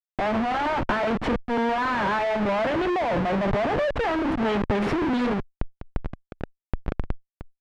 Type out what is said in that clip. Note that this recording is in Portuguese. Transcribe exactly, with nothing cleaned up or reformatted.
Uhum. Aí tipo, ah, aí agora animou, mas agora não tem anos mesmo, foi subindo.